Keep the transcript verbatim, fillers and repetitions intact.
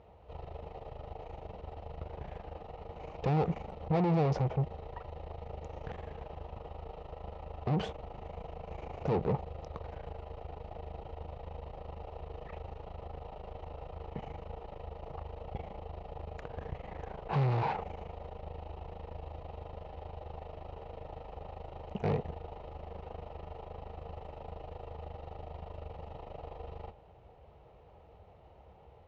Damn it. Why did this happen? Oops. There we go. Right.